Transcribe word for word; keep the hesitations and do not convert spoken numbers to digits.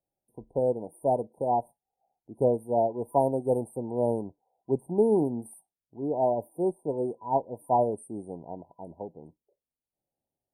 prepared in a fatted calf because uh, we're finally getting some rain, which means we are officially out of fire season, I'm, I'm hoping.